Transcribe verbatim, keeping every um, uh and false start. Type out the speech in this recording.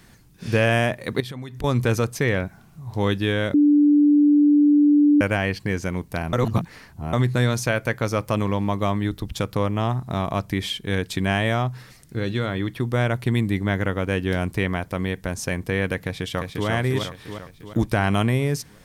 De, és amúgy pont ez a cél, hogy rá és nézzen utána. Uh-huh. Amit nagyon szeretek, az a Tanulom Magam YouTube csatorna, at is csinálja. Ő egy olyan youtuber, aki mindig megragad egy olyan témát, ami éppen szerinte érdekes és aktuális, utána néz,